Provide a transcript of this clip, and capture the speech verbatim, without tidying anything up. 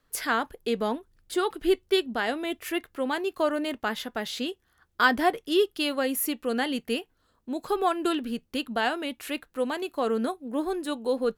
ছাপ এবং চোখভিত্তিক বায়োমেট্রিক প্রমাণীকরণের পাশাপাশি আধার ই কেওয়াইসি প্রণালীতে মুখমণ্ডল ভিত্তিক বায়োমেট্রিক প্রমাণীকরণও গ্রহণযোগ্য হচ্ছে।